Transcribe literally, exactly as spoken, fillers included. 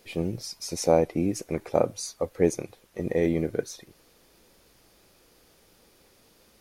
Associations, societies and clubs are present in Air University.